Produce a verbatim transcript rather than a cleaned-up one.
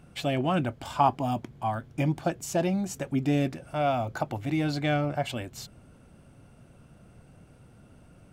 Actually, I wanted to pop up our input settings that we did uh, a couple videos ago. Actually, it's